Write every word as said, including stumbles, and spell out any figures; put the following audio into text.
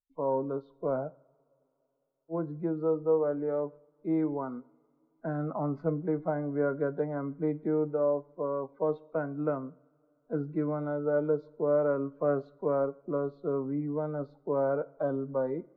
whole square, which gives us the value of E one. And on simplifying, we are getting amplitude of uh, first pendulum is given as L square alpha square plus uh, V one square L by